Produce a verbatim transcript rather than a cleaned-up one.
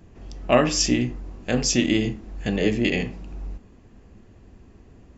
R C M C E and A V A